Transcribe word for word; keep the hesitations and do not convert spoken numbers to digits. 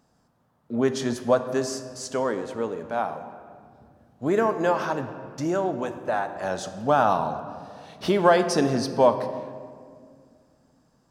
which is what this story is really about, we don't know how to deal with that as well. He writes in his book,